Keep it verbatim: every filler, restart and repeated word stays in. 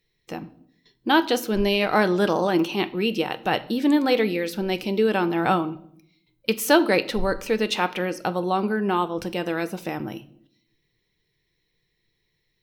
them. Not just when they are little and can't read yet, but even in later years when they can do it on their own. It's so great to work through the chapters of a longer novel together as a family.